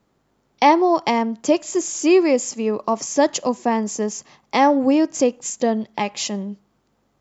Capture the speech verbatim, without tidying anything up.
M O M takes a serious view of such offences and will take stern action.